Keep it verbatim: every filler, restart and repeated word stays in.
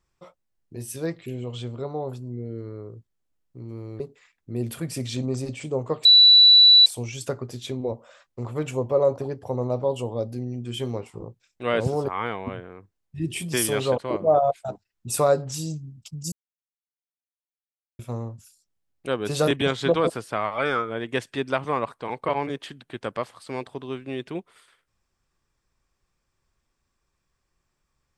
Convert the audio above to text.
Mais c'est vrai que genre, j'ai vraiment envie de me, me- Mais le truc, c'est que j'ai mes études encore qui sont juste à côté de chez moi. Donc en fait, je vois pas l'intérêt de prendre un appart genre à deux minutes de chez moi, tu vois. Ouais, ça Vraiment, sert à rien, ouais. les études, ils T'es sont bien chez genre toi. à, ils sont à dix dix enfin, Ouais, bah, tu sais, si t'es j'arrive bien chez toi, ça sert à rien d'aller gaspiller de l'argent alors que t'es encore en études, que t'as pas forcément trop de revenus et tout.